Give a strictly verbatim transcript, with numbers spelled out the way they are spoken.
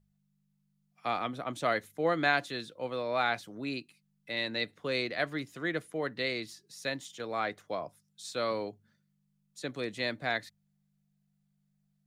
Uh, I'm I'm sorry, four matches over the last week, and they've played every three to four days since July twelfth. So simply a jam-packed